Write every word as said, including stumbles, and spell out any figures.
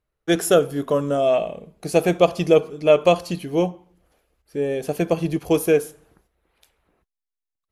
avec ça, vu qu'on a, que ça fait partie de la, de la partie, tu vois. C'est, ça fait partie du process.